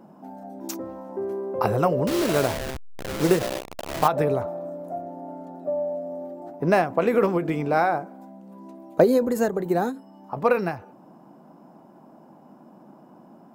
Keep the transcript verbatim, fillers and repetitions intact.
அதெல்லாம் ஒன்றும் இல்லைடா, விடு பார்த்துக்கலாம். என்ன பள்ளிக்கூடம் போயிட்டீங்களா? பையன் எப்படி சார் படிக்கிறான்? அப்புறம் என்ன,